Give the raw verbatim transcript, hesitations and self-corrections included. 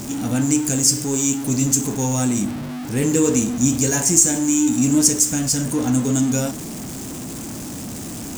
అవన్నీ కలిసిపోయి కుదించుకుపోవాలి. రెండవది, ఈ గెలాక్సీస్ అన్నీ యూనివర్స్ ఎక్స్పాన్షన్కు అనుగుణంగా